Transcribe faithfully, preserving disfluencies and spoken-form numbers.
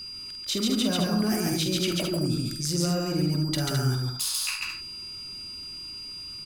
kimu kyakuna eky'ekikumi ziba abiri mu ttaano.